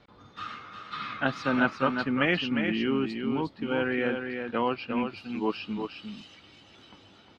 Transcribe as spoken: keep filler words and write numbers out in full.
As an As approximation, we used multivariate Gaussian distribution.